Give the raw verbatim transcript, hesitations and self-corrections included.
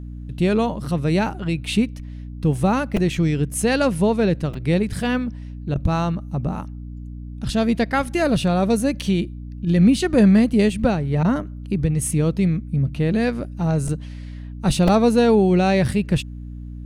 שתהיה לו חוויה רגשית טובה, כדי שהוא ירצה לבוא ולתרגל איתכם לפעם הבאה. עכשיו התעכבתי על השלב הזה, כי למי שבאמת יש בעיה, היא בנסיעות עם, עם הכלב, אז השלב הזה הוא אולי הכי קשה.